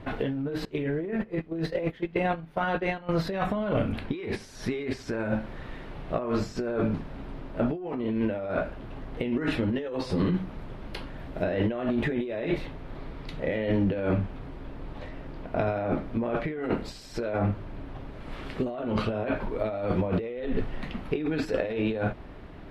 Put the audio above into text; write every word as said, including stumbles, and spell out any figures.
in this area, it was actually down far down on the South Island. Yes, yes. Uh, I was um, born in uh, in Richmond, Nelson, uh, in nineteen twenty-eight, and uh, uh, my parents, uh, Lionel Clark, uh, my dad, he was a uh,